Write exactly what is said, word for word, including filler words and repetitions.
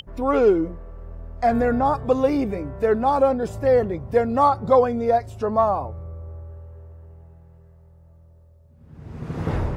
through and they're not believing, they're not understanding, they're not going the extra mile.